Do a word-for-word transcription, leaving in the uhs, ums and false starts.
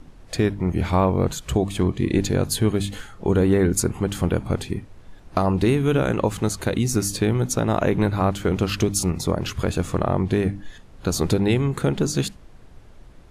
Universitäten wie Harvard, Tokio, die E T H Zürich oder Yale sind mit von der Partie. A M D würde ein offenes K I-System mit seiner eigenen Hardware unterstützen, so ein Sprecher von A M D. Das Unternehmen könnte sich